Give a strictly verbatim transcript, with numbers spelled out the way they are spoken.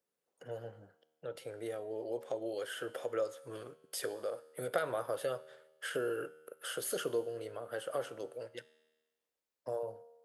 哦，那挺厉害。我我跑步我是跑不了这么久的，因为半马好像是是四十多公里吗？还是二十多公里啊？哦。